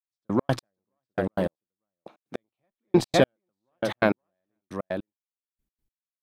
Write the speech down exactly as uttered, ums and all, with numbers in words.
the right angle rail. Then carefully insert the right hand rail